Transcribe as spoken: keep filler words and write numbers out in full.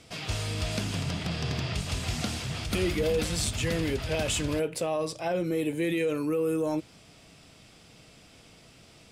Hey guys, this is Jeremy with Passion Reptiles. I haven't made a video in a really long